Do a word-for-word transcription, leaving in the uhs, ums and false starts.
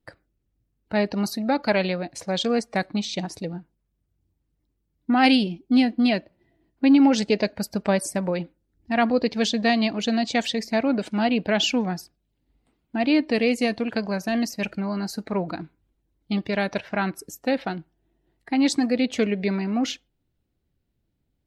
Поэтому судьба королевы сложилась так несчастливо. «Мари, нет, нет, вы не можете так поступать с собой. Работать в ожидании уже начавшихся родов, Мари, прошу вас». Мария Терезия только глазами сверкнула на супруга. Император Франц Стефан, конечно, горячо любимый муж,